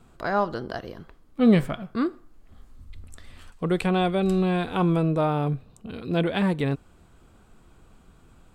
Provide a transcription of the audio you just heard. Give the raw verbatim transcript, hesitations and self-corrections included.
hoppar jag av den där igen. Ungefär. Mm. Och du kan även använda, när du äger en